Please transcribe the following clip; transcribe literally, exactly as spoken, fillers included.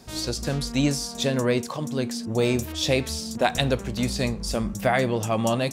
systems. These generate complex wave shapes that end up producing some variable harmonics.